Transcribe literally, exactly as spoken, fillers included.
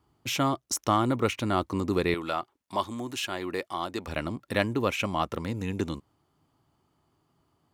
ഷാ സ്ഥാനഭ്രഷ്ടനാക്കുന്നതുവരെയുള്ള മഹ്മൂദ് ഷായുടെ ആദ്യ ഭരണം രണ്ട് വർഷം മാത്രമേ നീണ്ടുനിന്നു.